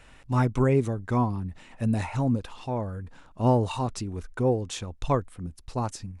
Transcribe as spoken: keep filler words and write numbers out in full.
My brave are gone, and the helmet hard, all haughty with gold, shall part from its plotting.